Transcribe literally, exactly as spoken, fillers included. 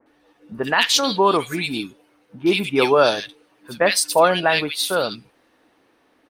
The National Board of Review gave it the award for Best Foreign Language Film.